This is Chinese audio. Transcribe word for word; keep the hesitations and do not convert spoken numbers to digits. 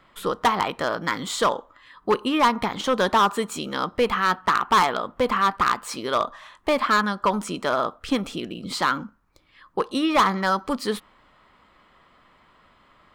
所带来的难受，我依然感受得到自己呢被他打败了，被他打击了，被他呢攻击得遍体鳞伤。我依然呢不知